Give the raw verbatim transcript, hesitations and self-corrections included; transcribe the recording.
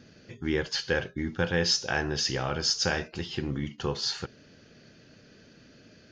wird der Überrest eines jahreszeitlichen Mythos verwendet.